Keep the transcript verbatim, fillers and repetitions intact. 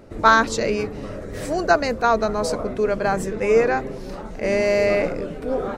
Parte aí fundamental da nossa cultura brasileira, é,